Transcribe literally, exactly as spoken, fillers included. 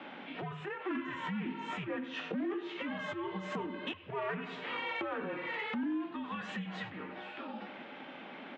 Você vai dizer se as cores que usamos são iguais para todos os sentimentos.